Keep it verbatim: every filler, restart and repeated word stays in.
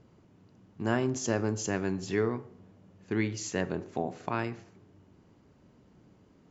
nine seven seven zero three seven four five